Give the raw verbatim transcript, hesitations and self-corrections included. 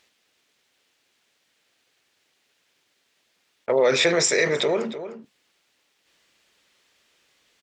هو الفيلم س- ايه بتقول؟